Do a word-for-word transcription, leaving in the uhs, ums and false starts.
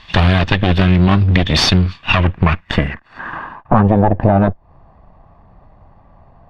hayata gözden yuman bir isim Howard McKay. Oncaları planet